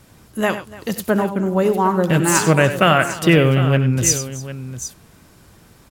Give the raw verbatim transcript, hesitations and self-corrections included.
that it's been open way longer than that. That's what I thought too. When this